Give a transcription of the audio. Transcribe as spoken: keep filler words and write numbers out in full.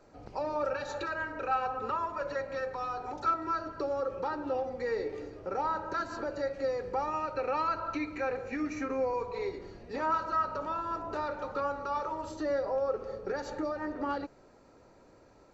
और रेस्टोरेंट रात नौ बजे के बाद मुकम्मल तौर बंद होंगे। रात दस बजे के बाद रात की कर्फ्यू शुरू होगी। लिहाजा तमाम तर दुकानदारों से और रेस्टोरेंट मालिक